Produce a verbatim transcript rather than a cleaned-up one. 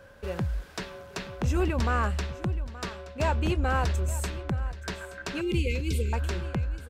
Júlio Mar, Gabi Matos, Yuriel Isaac,